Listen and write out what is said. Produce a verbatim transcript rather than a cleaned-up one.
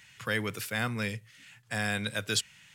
pray with the family. And at this